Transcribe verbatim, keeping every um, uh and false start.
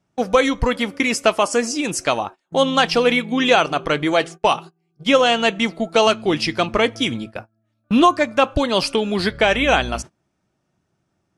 В бою против Кристофа Сазинского он начал регулярно пробивать в пах, делая набивку колокольчиком противника. Но когда понял, что у мужика реально